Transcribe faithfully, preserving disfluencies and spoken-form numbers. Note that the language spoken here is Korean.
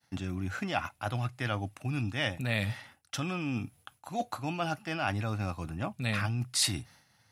이제 우리 흔히 아동 학대라고 보는데 네. 저는 꼭 그것만 학대는 아니라고 생각하거든요. 네. 방치,